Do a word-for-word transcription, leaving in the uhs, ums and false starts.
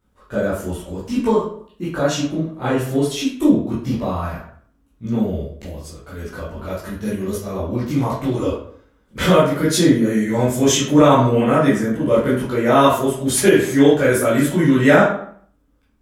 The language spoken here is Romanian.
care a fost cu o tipă, e ca și cum ai fost și tu cu tipa aia. Nu pot să cred că a băgat criteriul ăsta la ultima tură. Adică ce? Eu am fost și cu Ramona, de exemplu, doar pentru că ea a fost cu Sergio, care s-a lins cu Iulia?